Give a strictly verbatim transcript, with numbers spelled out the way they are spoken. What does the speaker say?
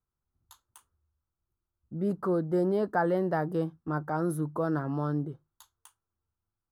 Biko denye kalenda gị maka nzukọ na Mọnde.